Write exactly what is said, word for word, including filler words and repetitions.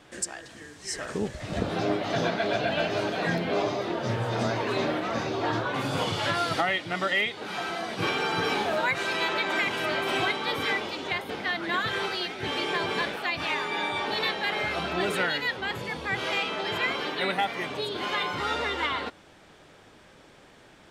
inside. So cool. All right, number eight. Washington, Texas. What dessert did Jessica not believe could be held upside down? Peanut butter. A blizzard. Peanut butter parfait blizzard. It would have to be a blizzard. I told her that.